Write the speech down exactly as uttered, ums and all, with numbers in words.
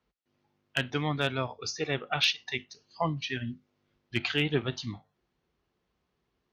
Elle demande alors au célèbre architecte Frank Gehry de créer le bâtiment.